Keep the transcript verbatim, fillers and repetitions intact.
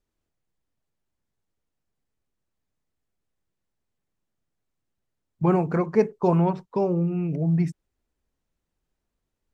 Bueno, creo que conozco un, un